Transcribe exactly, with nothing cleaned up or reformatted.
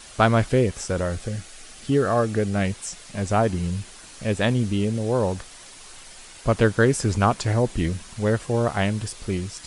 By my faith, said Arthur, here are good knights, as I deem, as any be in the world. But their grace is not to help you, wherefore I am displeased.